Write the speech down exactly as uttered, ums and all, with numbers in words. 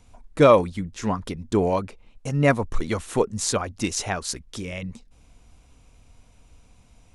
Go, you drunken dog, and never put your foot inside this house again.